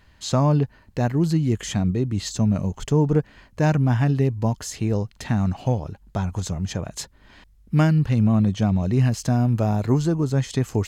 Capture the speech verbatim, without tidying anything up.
سال در روز یکشنبه بیستم اکتبر در محل باکس هیل تاون هال برگزار می شود. من پیمان جمالی هستم و روز گذشته فرصت